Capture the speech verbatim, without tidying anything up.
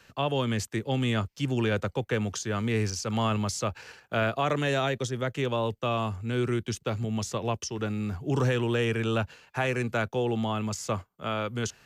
avoimesti omia kivuliaita kokemuksia miehisessä maailmassa. Ää, armeija aikosi väkivaltaa, nöyryytystä muun muassa lapsuuden urheiluleirillä, häirintää koulumaailmassa, ää, myös